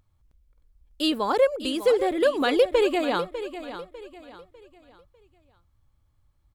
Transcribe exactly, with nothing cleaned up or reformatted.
ఈ వారం డీజిల్ ధరలు మళ్ళీ పెరిగాయా?